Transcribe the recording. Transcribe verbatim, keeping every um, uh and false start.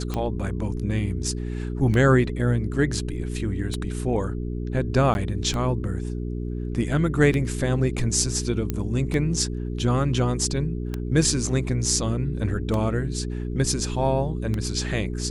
called by both names, who married Erin Grigsby a few years before, had died in childbirth. The emigrating family consisted of the Lincolns, John Johnston, Missus Lincoln's son and her daughters, Missus Hall and Missus Hanks,